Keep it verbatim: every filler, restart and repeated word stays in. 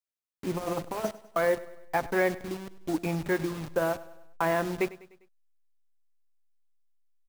He was the first poet apparently who introduced the iambic